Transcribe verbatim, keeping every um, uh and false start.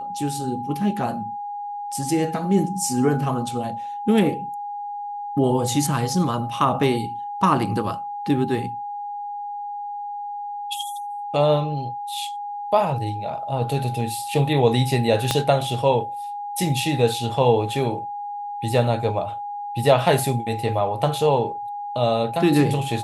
就是不太敢直接当面指认他们出来，因为我其实还是蛮怕被霸凌的吧，对不对？嗯，霸凌啊，啊，对对对，兄弟，我理解你啊，就是当时候进去的时候就比较那个嘛，比较害羞腼腆嘛。我当时候呃刚对对。进中学。